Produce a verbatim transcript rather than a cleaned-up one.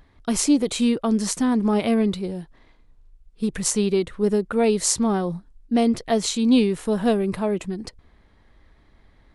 I see that you understand my errand here," he proceeded with a grave smile, meant, as she knew, for her encouragement.